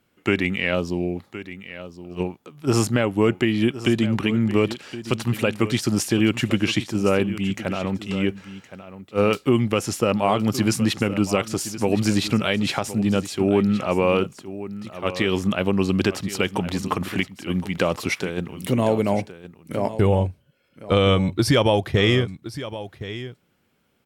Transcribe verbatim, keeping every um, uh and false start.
Building eher so, Building eher so, so, dass es mehr Worldbuilding bringen wird. Es wird dann vielleicht wirklich so eine stereotype Geschichte sein, wie, keine Ahnung, die, äh, irgendwas ist da im Argen und sie wissen nicht mehr, wie du sagst, dass, warum sie sich nun eigentlich hassen, die Nationen, aber die Charaktere sind einfach nur so Mittel zum Zweck, um diesen Konflikt irgendwie darzustellen. Und genau, genau. Ja. ja. ja. Ähm, ist sie aber okay, ähm, ist sie aber okay.